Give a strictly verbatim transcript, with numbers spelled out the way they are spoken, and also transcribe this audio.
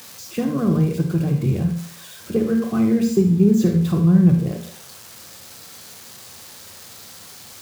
It's generally a good idea, but it requires the user to learn a bit.